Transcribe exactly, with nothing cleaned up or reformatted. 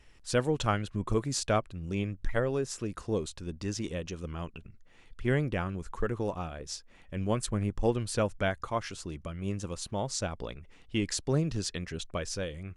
Several times Mukoki stopped and leaned perilously close to the dizzy edge of the mountain, peering down with critical eyes, and once when he pulled himself back cautiously by means of a small sapling, he explained his interest by saying,